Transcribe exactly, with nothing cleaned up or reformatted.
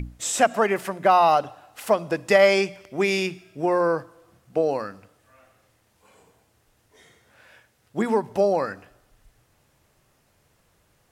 separated from God from the day we were born. We were born